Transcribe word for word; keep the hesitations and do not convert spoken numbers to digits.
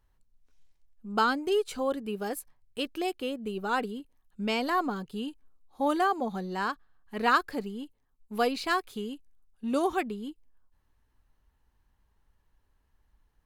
બાંદી છોર દિવસ એટલે કે દિવાળી, મેલા માઘી, હોલા મોહલ્લા, રાખરી, વૈશાખી, લોહડી,